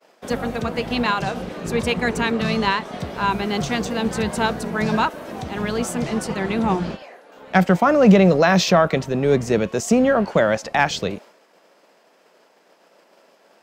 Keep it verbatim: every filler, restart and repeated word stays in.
Different than what they came out of, so we take our time doing that um, and then transfer them to a tub to bring them up and release them into their new home. After finally getting the last shark into the new exhibit, the senior aquarist, Ashley,